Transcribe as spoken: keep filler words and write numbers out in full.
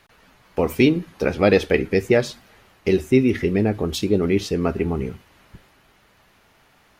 Por fin, tras varias peripecias, el Cid y Ximena consiguen unirse en matrimonio.